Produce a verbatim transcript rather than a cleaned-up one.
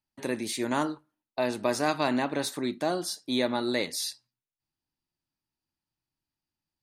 tradicional es basava en arbres fruitals i ametlers.